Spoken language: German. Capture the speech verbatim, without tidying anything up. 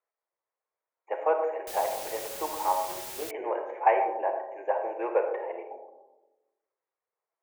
Der Volksentscheid über den Flughafen gilt ja nur als Feigenblatt in Sachen Bürgerbeteiligung.